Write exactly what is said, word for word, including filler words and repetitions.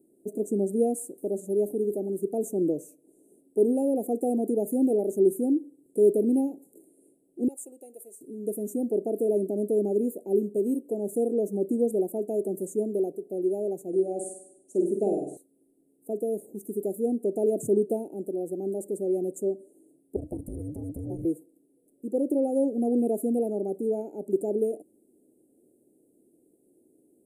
Los próximos días por la Asesoría Jurídica Municipal son dos. Por un lado, la falta de motivación de la resolución que determina una absoluta indefensión por parte del Ayuntamiento de Madrid al impedir conocer los motivos de la falta de concesión de la totalidad de las ayudas solicitadas. Falta de justificación total y absoluta ante las demandas que se habían hecho por parte del Ayuntamiento de Madrid. Y por otro lado, una vulneración de la normativa aplicable